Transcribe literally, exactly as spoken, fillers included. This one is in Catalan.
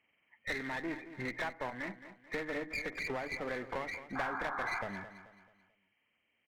El marit ni cap home té drets sexuals sobre el cos d'altra persona.